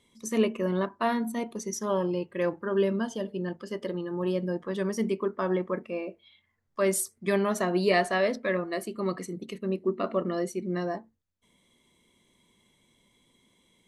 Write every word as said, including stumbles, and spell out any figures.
pues se le quedó en la panza y pues eso le creó problemas y al final pues se terminó muriendo y pues yo me sentí culpable porque pues yo no sabía, ¿sabes? Pero aún así como que sentí que fue mi culpa por no decir nada.